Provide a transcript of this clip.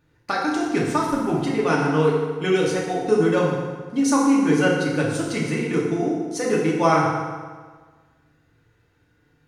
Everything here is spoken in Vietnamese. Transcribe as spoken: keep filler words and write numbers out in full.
Tại các chốt kiểm soát phân vùng trên địa bàn Hà Nội, lưu lượng xe cộ tương đối đông, nhưng sau khi người dân chỉ cần xuất trình giấy đi đường cũ sẽ được đi qua.